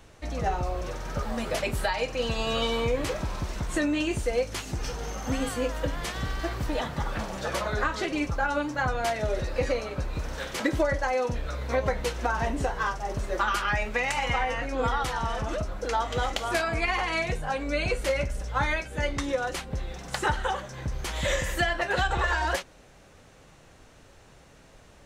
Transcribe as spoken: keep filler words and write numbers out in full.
Oh my god, exciting! So May sixth. May sixth? Actually, tamang-tama yun. Kasi before tayong may pagtikbakan sa Akads, diba? I bet! Party muna. Love, love, love, love. So guys, on May sixth, R X and Yos sa, sa the clubhouse.